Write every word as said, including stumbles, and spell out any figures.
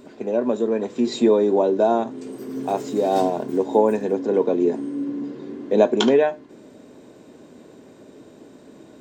generar mayor beneficio e igualdad hacia los jóvenes de nuestra localidad. En la primera,